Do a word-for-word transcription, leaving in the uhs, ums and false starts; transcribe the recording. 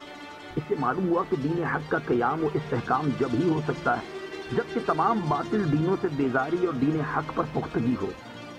इससे मालूम हुआ कि दीन हक का क़याम और इस्तेहकाम जब ही हो सकता है जबकि तमाम बातिल दीनों से बेजारी और दीन हक पर पुख्तगी हो।